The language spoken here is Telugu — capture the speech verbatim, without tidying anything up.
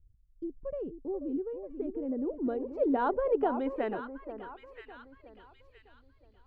ఇప్పుడే ఓ విలువైన సేకరణను మంచి లాభానికి అమ్మేశాను.